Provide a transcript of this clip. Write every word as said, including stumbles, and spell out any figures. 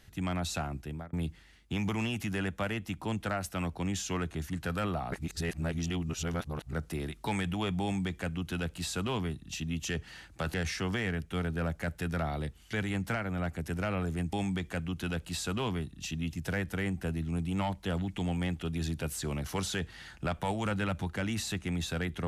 Settimana Santa, i marmi imbruniti delle pareti contrastano con il sole che filtra dall'alto come due bombe cadute da chissà dove, ci dice Patria Chauvet, rettore della cattedrale. Per rientrare nella cattedrale alle venti bombe cadute da chissà dove, ci dice tre e trenta di lunedì notte, ha avuto un momento di esitazione, forse la paura dell'Apocalisse che mi sarei trovato